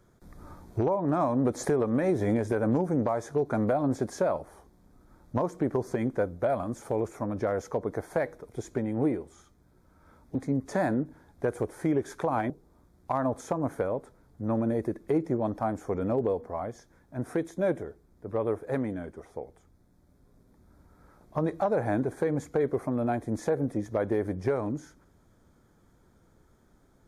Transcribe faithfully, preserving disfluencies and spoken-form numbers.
Long known but still amazing is that a moving bicycle can balance itself. Most people think that balance follows from a gyroscopic effect of the spinning wheels. nineteen ten, that's what Felix Klein, Arnold Sommerfeld, nominated eighty-one times for the Nobel Prize, and Fritz Noether, the brother of Emmy Noether, thought. On the other hand, a famous paper from the nineteen seventies by David Jones